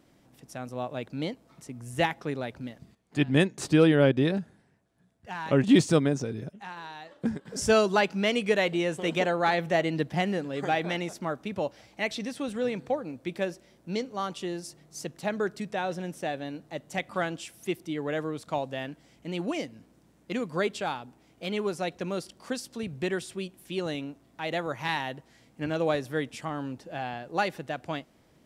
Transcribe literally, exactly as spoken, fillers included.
If it sounds a lot like mint, it's exactly like mint. Did uh, Mint steal your idea? Uh, or did you steal Mint's idea? Uh, so like many good ideas, they get arrived at independently by many smart people. And actually, this was really important because Mint launches September two thousand seven at TechCrunch fifty or whatever it was called then, and they win. They do a great job. And it was like the most crisply bittersweet feeling I'd ever had in an otherwise very charmed uh, life at that point.